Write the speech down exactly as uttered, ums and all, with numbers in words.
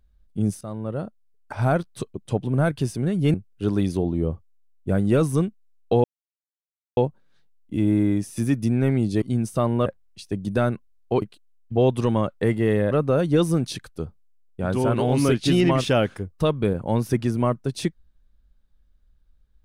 insanlara, her to- toplumun her kesimine yeni release oluyor. Yani yazın o, o e, sizi dinlemeyecek insanlar, işte giden o Bodrum'a, Ege'ye da yazın çıktı. Yani doğru, sen on sekiz Mart, yeni bir şarkı. Tabii on sekiz Mart'ta çık.